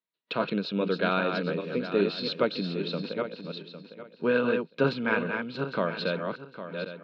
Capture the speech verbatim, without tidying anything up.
talking to some other guys, and I think they suspected you of something. Well, it doesn't matter, Carr said.